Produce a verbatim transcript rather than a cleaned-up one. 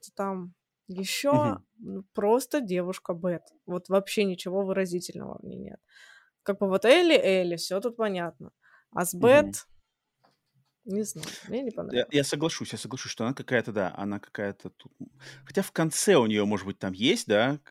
там еще угу. просто девушка Бет. Вот вообще ничего выразительного в ней нет. Как бы вот Элли, Элли, все тут понятно. А с Бет, угу. не знаю, мне не понравилось. Я, я соглашусь, я соглашусь, что она какая-то, да, она какая-то тут... Хотя в конце у нее, может быть, там есть, да,